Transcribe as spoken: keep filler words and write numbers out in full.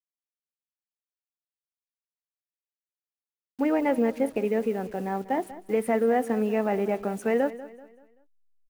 Muy buenas noches, queridos idontonautas. Les saluda su amiga Valeria Consuelo.